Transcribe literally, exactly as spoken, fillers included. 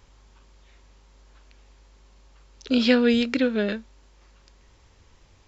я выигрываю